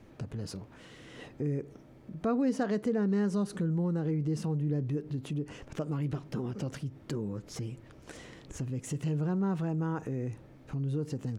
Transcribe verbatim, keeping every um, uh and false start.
T'appelais ça. Euh, par où est s'arrêter la maison lorsque le monde aurait eu descendu la butte de le... Tante Marie Barton, Tante Rito, tu sais. Ça fait que c'était vraiment, vraiment... Euh, pour nous autres, c'était